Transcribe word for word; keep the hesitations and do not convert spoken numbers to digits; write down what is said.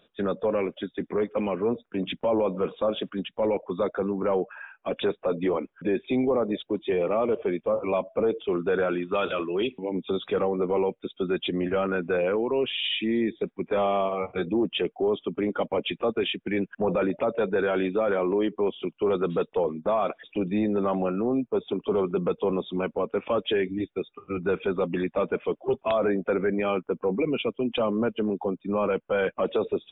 susținător al acestui proiect, am ajuns principalul adversar și principalul acuzat că nu vreau acest stadion. De singura discuție era referitoare la prețul de realizare a lui. Am înțeles că era undeva la optsprezece milioane de euro și se putea reduce costul prin capacitate și prin modalitatea de realizare a lui pe o structură de beton. Dar studiind în amănunt, pe structură de beton nu se mai poate face, există studiul de fezabilitate făcut, ar interveni alte probleme și atunci mergem în continuare pe această